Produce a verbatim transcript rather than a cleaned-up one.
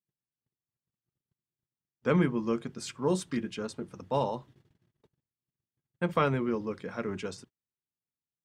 Then we will look at the scroll speed adjustment for the ball. And finally, we will look at how to adjust it.